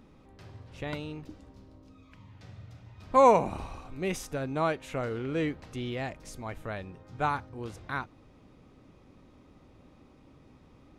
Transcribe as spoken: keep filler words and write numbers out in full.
Chain. Oh, Mister Nitro Luke D X, my friend. That was at